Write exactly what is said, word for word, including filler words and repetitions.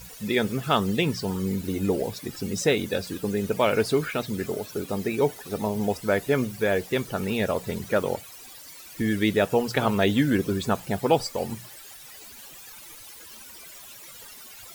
det är inte en handling som blir låst liksom i sig dessutom. Det är inte bara resurserna som blir låsta, utan det är också att man måste verkligen, verkligen planera och tänka då. Hur vill jag att de ska hamna i djuret och hur snabbt kan jag få loss dem?